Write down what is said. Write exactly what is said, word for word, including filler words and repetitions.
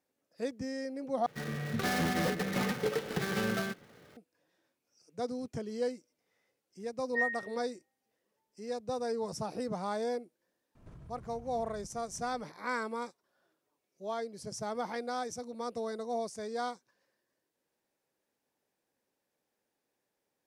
ciddii nin buu dad uu taliyey iyo dad ula dhaqmay iyo dad ay saaxiib ahaayeen marka ugu horeysa saamax caama waa inuu isa saamaxaynaa isagu maanta way naga hooseeyaa